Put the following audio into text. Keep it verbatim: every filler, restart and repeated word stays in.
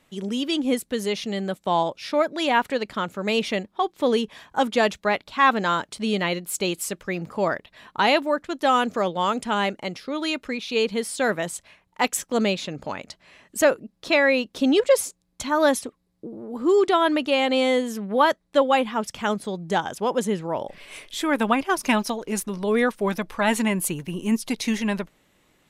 leaving his position in the fall shortly after the confirmation, hopefully, of Judge Brett Kavanaugh to the United States Supreme Court. I have worked with Don for a long time and truly appreciate his service, exclamation point. So, Carrie, can you just tell us who Don McGahn is, what the White House counsel does? What was his role? Sure. The White House counsel is the lawyer for the presidency, the institution of the